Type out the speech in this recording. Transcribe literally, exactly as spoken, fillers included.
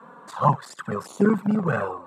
Toast will serve me well.